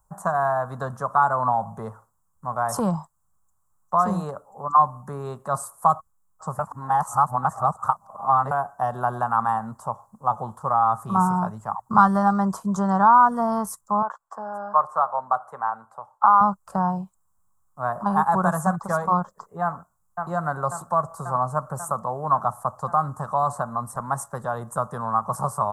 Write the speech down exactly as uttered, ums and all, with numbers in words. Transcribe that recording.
videogiocare è un hobby, ok? Sì, sì. Poi un hobby che ho fatto per me è l'allenamento, la cultura fisica, Ma, diciamo. ma allenamento in generale, sport? eh? Forza da combattimento. Ah, ok. Eh, Ma io e, e pure per ho fatto esempio sport. io, io nello sport sono sempre stato uno che ha fatto tante cose e non si è mai specializzato in una cosa sola.